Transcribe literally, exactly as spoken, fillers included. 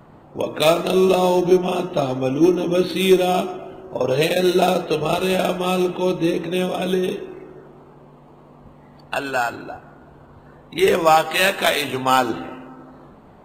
वकान अल्लाह बिमा तामलून बसीरा, और है अल्लाह तुम्हारे अमाल को देखने वाले। अल्लाह अल्लाह, ये वाक़या का इजमाल है।